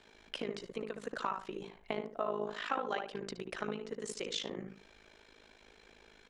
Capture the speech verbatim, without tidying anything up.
him to think of the coffee, and oh, how like him to be coming to the station.